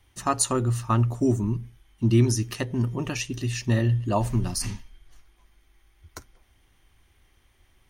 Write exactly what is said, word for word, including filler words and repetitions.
Fahrzeuge fahren Kurven, indem sie Ketten unterschiedlich schnell laufen lassen.